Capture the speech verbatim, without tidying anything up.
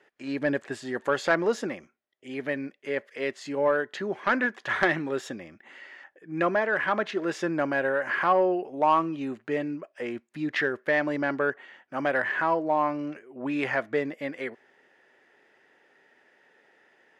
even if this is your first time listening, even if it's your two hundredth time listening. No matter how much you listen, no matter how long you've been a future family member, no matter how long we have been in a